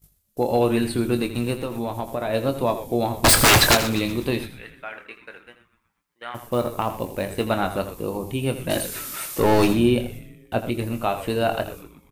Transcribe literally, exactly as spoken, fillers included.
को और reels video देखेंगे तो वहाँ पर आएगा, तो आपको वहाँ पर स्क्रैच कार्ड मिलेंगे। तो स्क्रैच कार्ड देख करके यहाँ पर आप पैसे बना सकते हो। ठीक है फ्रेंड्स, तो ये एप्लीकेशन काफ़ी ज़्यादा